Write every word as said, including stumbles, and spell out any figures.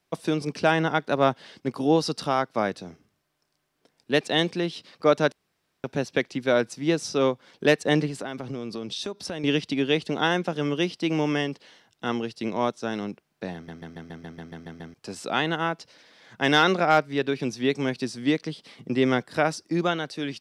für uns ein kleiner Akt, aber eine große Tragweite. Letztendlich, Gott hat eine Perspektive als wir es so. Letztendlich ist einfach nur so ein Schubser in die richtige Richtung, einfach im richtigen Moment am richtigen Ort sein und bam, bam, bam, bam, bam, bam, bam, bam. Das ist eine Art. Eine andere Art, wie er durch uns wirken möchte, ist wirklich, indem er krass übernatürlich